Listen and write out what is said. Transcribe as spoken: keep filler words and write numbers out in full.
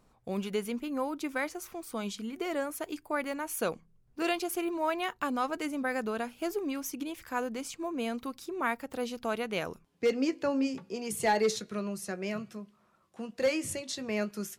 onde desempenhou diversas funções de liderança e coordenação. Durante a cerimônia, a nova desembargadora resumiu o significado deste momento que marca a trajetória dela. Permitam-me iniciar este pronunciamento com três sentimentos